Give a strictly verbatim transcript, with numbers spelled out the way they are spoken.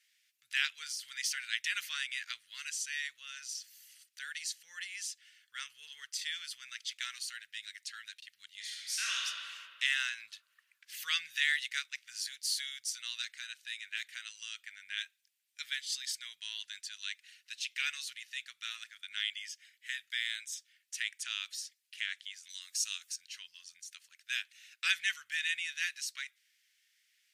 that was when they started identifying it. I want to say it was thirties, forties, around World War Two is when like Chicano started being like a term that people would use for themselves. And from there, you got like the zoot suits and all that kind of thing and that kind of look, and then that eventually snowballed into like the Chicanos when you think about like of the nineties, headbands, tank tops, khakis and long socks and cholos and stuff like that. I've never been any of that, despite